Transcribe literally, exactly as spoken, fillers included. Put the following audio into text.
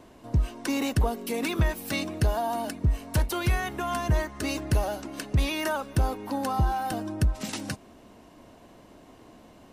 Pili kwake nimefika, tatu yendo anapika, mina pakua.